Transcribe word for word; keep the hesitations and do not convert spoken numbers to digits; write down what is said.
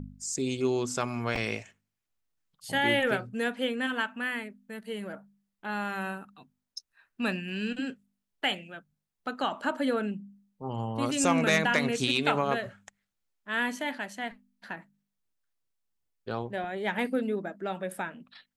see you somewhere ของใช่บิลกิ้นแบบเนื้อเพลงน่ารักมากเนื้อเพลงแบบอ่าเหมือนแต่งแบบประกอบภาพยนตร์อ๋อจริงซองแดๆเหมือนงแต่งผีดังในติ๊กนี่ป่ะครับต็อกด้วยอ่าใช่ค่ะใช่ค่ะเดี๋ยวเดี๋ยวอยากให้คุณอยู่แบบลองไปฟัง